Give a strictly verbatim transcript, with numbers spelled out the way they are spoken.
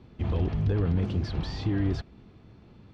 People, they were making some serious